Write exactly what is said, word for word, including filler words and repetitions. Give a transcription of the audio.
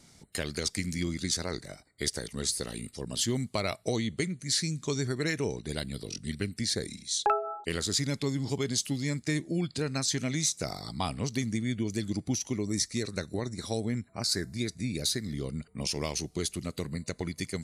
Caldas, Quindío y Risaralda. Esta es nuestra información para hoy veinticinco de febrero del año dos mil veintiséis. El asesinato de un joven estudiante ultranacionalista a manos de individuos del grupúsculo de izquierda Guardia Joven hace diez días en León no solo ha supuesto una tormenta política en